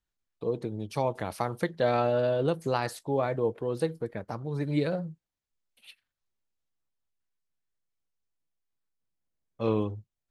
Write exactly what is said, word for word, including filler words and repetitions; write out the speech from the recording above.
Tôi từng cho cả fanfic uh, Love Live School Idol Project với cả Tam Quốc diễn nghĩa. Ừ.